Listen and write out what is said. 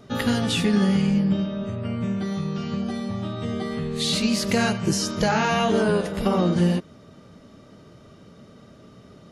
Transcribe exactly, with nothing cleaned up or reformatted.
Country lane. She's got the style of Paulette.